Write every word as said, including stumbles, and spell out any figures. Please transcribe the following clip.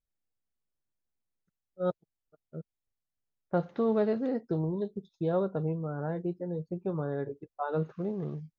हाँ, तब तो वो कहते थे तुमने कुछ किया होगा तभी मारा है टीचर ने, ऐसे क्यों मारेगा टीचर, पागल थोड़ी नहीं।